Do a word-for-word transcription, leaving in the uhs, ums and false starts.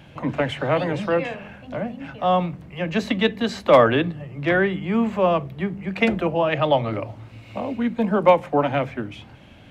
Thanks for having us, Reg. All right. Um, you know, just to get this started, Gary, you've uh, you you came to Hawaii how long ago? Uh, we've been here about four and a half years.